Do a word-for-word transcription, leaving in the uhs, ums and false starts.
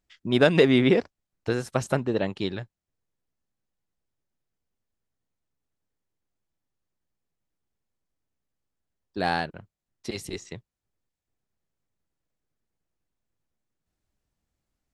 ni dónde vivir, entonces es bastante tranquila. Claro. Sí, sí, sí.